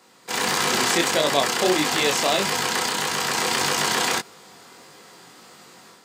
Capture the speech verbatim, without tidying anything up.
You can see it's got about forty P S I.